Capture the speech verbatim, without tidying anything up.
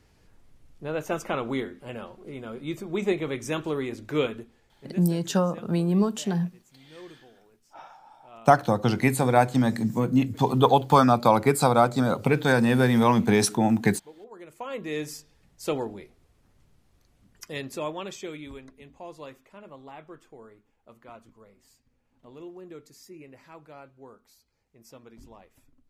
Now that sounds kind of weird. I know. You know, you th- we think of exemplary as good. Niečo výnimočné. Takto, akože keď sa vrátime, odpoviem na to, ale keď sa vrátime, preto ja neverím veľmi prieskumom, keď... But what we're going to find is, so are we. And so I want to show you in, in Paul's life kind of a laboratory of God's grace. A little window to see into how God works in somebody's life.